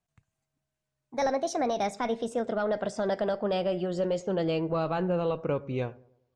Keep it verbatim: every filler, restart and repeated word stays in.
De la mateixa manera, es fa difícil trobar una persona que no conega i use més d'una llengua a banda de la pròpia.